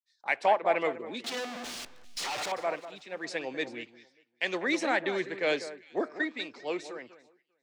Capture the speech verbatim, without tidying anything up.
I talked about him over the weekend. I talked about him each and every single midweek. And the reason I do is because we're creeping closer and